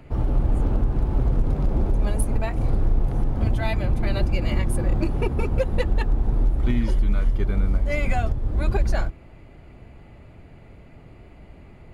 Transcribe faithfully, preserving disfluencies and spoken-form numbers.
You want to see the back? I'm driving. I'm trying not to get in an accident. Please do not get in an accident. There you go. Real quick shot.